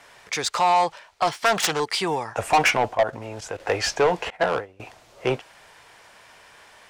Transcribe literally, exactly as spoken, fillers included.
Researchers call a functional cure. The functional part means that they still carry H